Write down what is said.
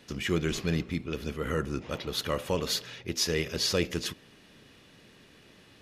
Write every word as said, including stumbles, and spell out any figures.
I'm sure there's many people who have never heard of the Battle of Scarfollis. It's a, a site that's